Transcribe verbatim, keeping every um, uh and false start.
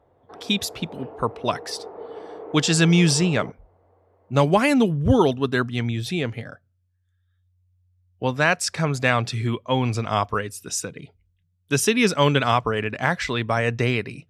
keeps people perplexed, which is a museum. Now, why in the world would there be a museum here? Well, that comes down to who owns and operates the city. The city is owned and operated actually by a deity.